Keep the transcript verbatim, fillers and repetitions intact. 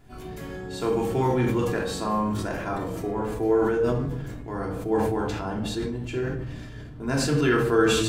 So before we've looked at songs that have a four four rhythm or a four four time signature, and that simply refers